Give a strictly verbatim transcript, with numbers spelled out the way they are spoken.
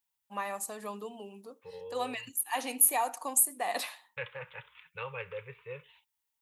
o maior São João do mundo. Oh. Pelo menos a gente se autoconsidera. Não, mas deve ser.